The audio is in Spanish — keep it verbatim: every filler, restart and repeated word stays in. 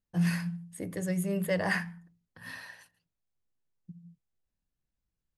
si te soy sincera.